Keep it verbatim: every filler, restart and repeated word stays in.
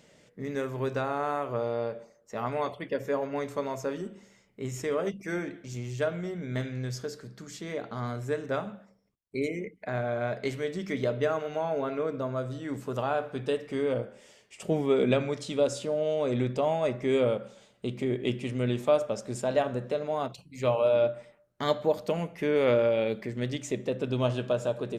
une œuvre d'art. Euh, c'est vraiment un truc à faire au moins une fois dans sa vie. Et c'est vrai que j'ai jamais, même ne serait-ce que touché à un Zelda. Et, euh, et je me dis qu'il y a bien un moment ou un autre dans ma vie où il faudra peut-être que euh, je trouve la motivation et le temps et que, euh, et que, et que je me les fasse parce que ça a l'air d'être tellement un truc genre euh, important que, euh, que je me dis que c'est peut-être dommage de passer à côté.